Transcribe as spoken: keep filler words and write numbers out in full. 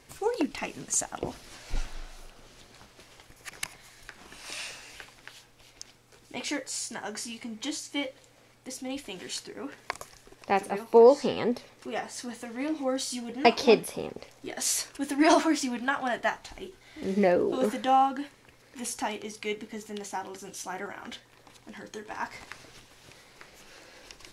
before you tighten the saddle, make sure it's snug so you can just fit this many fingers through. That's a full horse. hand. Yes, with a real horse you would not A kid's want, hand. Yes, with a real horse you would not want it that tight. No. But with a dog, this tight is good because then the saddle doesn't slide around and hurt their back.